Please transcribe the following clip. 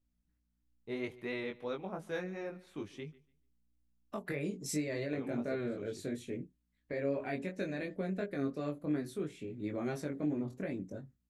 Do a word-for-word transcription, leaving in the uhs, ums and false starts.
Este, podemos hacer sushi. Ok, sí, a ella le Podemos encanta hacer el, el sushi. sushi, pero hay que tener en cuenta que no todos comen sushi y van a ser como unos treinta.